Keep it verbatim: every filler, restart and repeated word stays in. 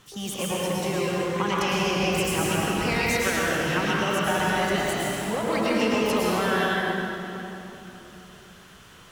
he's able to do on a day-to-day basis, how he prepares for it, how he goes about his business. What were you able to learn